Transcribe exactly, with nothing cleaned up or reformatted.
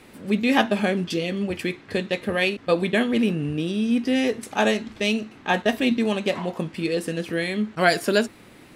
We do have the home gym, which we could decorate, but we don't really need it, I don't think. I definitely do want to get more computers in this room. All right, so let's